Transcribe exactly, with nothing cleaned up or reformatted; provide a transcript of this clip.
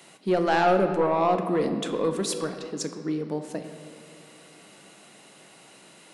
He allowed a broad grin to overspread his agreeable face.